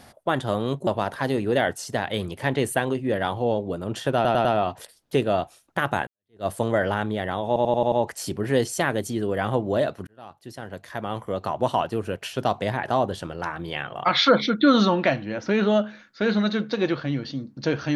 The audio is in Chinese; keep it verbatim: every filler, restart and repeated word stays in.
换成的话，他就有点期待。哎，你看这三个月，然后我能吃到这个大阪这个风味拉面，然后岂不是下个季度？然后我也不知道，就像是开盲盒，搞不好就是吃到北海道的什么拉面啊，了。是是，就是这种感觉。所以说，所以说呢，就这个就很有兴，这个很有。